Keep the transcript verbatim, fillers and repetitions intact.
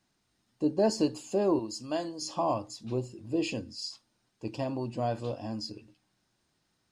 The desert fills men's hearts with visions, the camel-driver answered.